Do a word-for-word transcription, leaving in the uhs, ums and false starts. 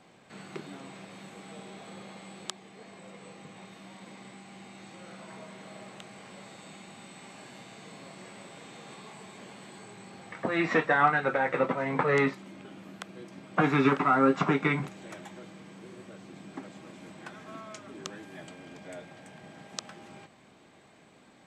Please sit down in the back of the plane, please. This is your pilot speaking.